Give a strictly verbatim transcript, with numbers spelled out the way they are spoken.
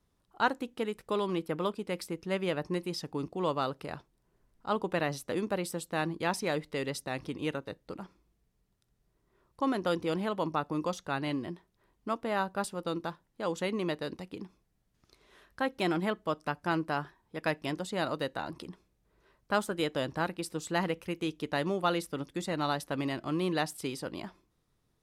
Artikkelit, kolumnit ja blogitekstit leviävät netissä kuin kulovalkea, alkuperäisestä ympäristöstään ja asiayhteydestäänkin irrotettuna. Kommentointi on helpompaa kuin koskaan ennen, nopeaa, kasvotonta ja usein nimetöntäkin. Kaikkeen on helppo ottaa kantaa ja kaikkeen tosiaan otetaankin. Taustatietojen tarkistus, lähdekritiikki tai muu valistunut kyseenalaistaminen on niin last seasonia.